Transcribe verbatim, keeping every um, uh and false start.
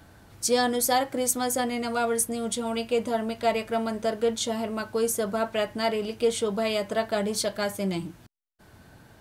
જે અનુસાર ક્રિસમસ અને નવા વર્ષની ઉજવણી કે ધાર્મિક કાર્યક્રમ અંતર્ગત જાહેરમાં કોઈ સભા, પ્રાર્થના, રેલી કે શોભાયાત્રા કાઢી શકાશે નહીં.